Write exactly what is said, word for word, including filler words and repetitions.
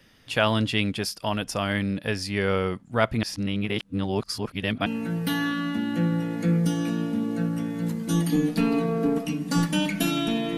challenging just on its own as you're wrapping sning it looks look at them.